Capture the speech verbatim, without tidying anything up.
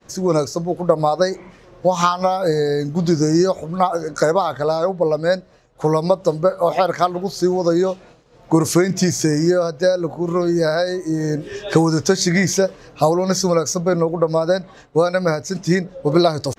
si wanaagsan buu ku dhamaaday waxaana gudideeyo xubnaha qaybaha kale ay u ballameen kulamo dambe oo xeerka lagu sii wadayo gorfeyntiisa iyo haddii la ku rooyahay ka wada tashigiisa hawlana si wanaagsan bay noogu dhamaadeen waana mahadsantihiin wabillahi tawfiiq